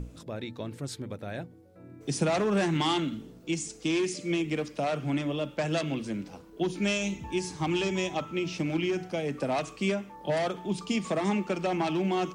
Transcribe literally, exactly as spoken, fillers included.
अखबारी कॉन्फ्रेंस में बताया, इसरारुर रहमान इस केस में गिरफ्तार होने वाला पहला मुल्जिम था। उसने इस हमले में अपनी शमूलियत का एतराफ़ किया और उसकी फराहम करदा मालूमात